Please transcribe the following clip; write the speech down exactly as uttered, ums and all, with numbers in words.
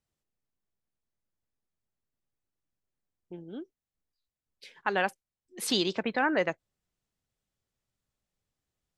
Mhm. Allora, sì, ricapitolando, hai detto